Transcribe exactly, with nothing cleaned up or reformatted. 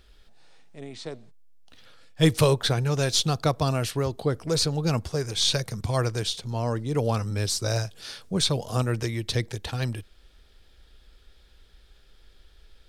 And he said, hey, folks, I know that snuck up on us real quick. Listen, we're going to play the second part of this tomorrow. You don't want to miss that. We're so honored that you take the time to